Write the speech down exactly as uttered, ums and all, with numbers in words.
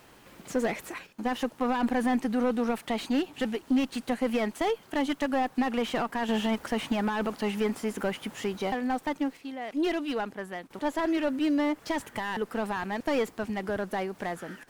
co zechce. Zawsze kupowałam prezenty dużo, dużo wcześniej, żeby mieć ich trochę więcej, w razie czego jak nagle się okaże, że ktoś nie ma albo ktoś więcej z gości przyjdzie. Ale na ostatnią chwilę nie robiłam prezentu. Czasami robimy ciastka lukrowane, to jest pewnego rodzaju prezent.